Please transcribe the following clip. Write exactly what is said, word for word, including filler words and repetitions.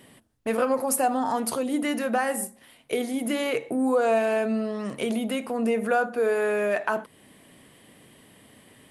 Mais vraiment constamment, entre l'idée de base et l'idée où, euh, et l'idée qu'on développe euh, après.